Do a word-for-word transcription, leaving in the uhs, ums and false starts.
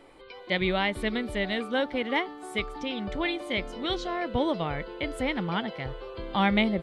W I Simonson is located at sixteen twenty-six Wilshire Boulevard in Santa Monica. Our manufacturer